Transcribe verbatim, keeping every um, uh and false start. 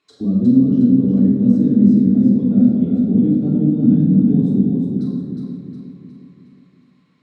Сплати належить товарів та сервісів, податки, зборів та комунальних послуг.